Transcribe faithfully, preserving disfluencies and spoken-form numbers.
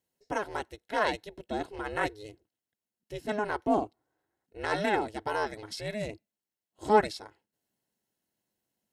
πραγματικά εκεί που το έχουμε ανάγκη. Τι θέλω να πω? Να λέω, για παράδειγμα, Siri, χώρισα.